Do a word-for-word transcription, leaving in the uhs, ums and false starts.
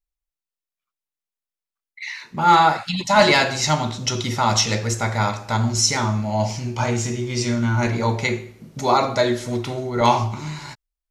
Ma in Italia, diciamo, giochi facile questa carta, non siamo un paese di visionari o che guarda il futuro.